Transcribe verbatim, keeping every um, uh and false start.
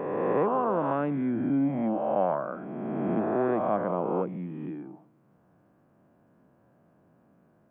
I knew who you are. We're talking about what you